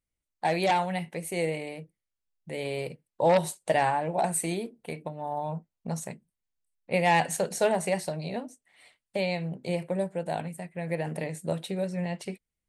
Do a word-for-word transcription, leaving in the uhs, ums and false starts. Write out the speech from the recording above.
Había una especie de, de ostra, algo así, que como, no sé, era, so- solo hacía sonidos. Eh, y después los protagonistas creo que eran tres, dos chicos y una chica.